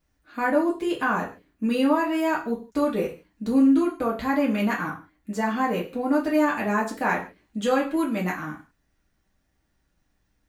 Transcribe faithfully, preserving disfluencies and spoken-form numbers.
ᱦᱟᱲᱳᱣᱛᱤ ᱟᱨ ᱢᱮᱣᱟᱨ ᱨᱮᱭᱟᱜ ᱩᱛᱛᱚᱨ ᱨᱮ ᱫᱷᱩᱱᱫᱩᱨ ᱴᱚᱴᱷᱟ ᱨᱮ ᱢᱮᱱᱟᱜᱼᱟ, ᱡᱟᱦᱟᱸ ᱨᱮ ᱯᱚᱱᱚᱛ ᱨᱮᱭᱟᱜ ᱨᱟᱡᱽᱜᱟᱲ ᱡᱚᱭᱯᱩᱨ ᱢᱮᱱᱟᱜᱼᱟ ᱾